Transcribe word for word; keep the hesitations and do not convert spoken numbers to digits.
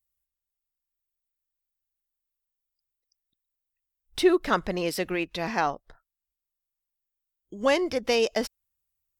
Two companies agreed to help. When did they